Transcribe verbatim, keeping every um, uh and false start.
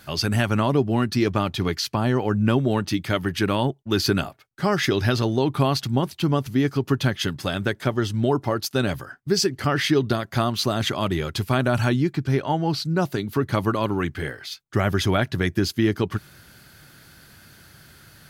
and have an auto warranty about to expire or no warranty coverage at all? Listen up. CarShield has a low-cost month-to-month vehicle protection plan that covers more parts than ever. Visit carshield.com slash audio to find out how you could pay almost nothing for covered auto repairs. Drivers who activate this vehicle... Pro-